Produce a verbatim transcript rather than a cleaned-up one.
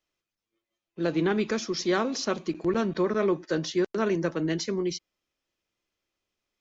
La dinàmica social s'articula entorn de l'obtenció de la independència municipal.